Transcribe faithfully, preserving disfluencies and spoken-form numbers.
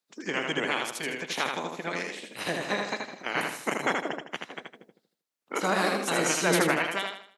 you know, the new house to the chapel affiliation. So I, I, I, that's right.